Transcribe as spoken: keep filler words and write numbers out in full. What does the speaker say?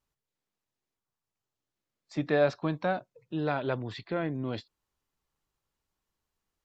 Si te das cuenta, la, la música en nuestro